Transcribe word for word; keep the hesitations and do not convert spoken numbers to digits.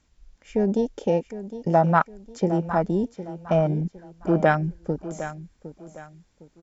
Sugee Cake, Lemak Cili Padi, and Gudeg Putih.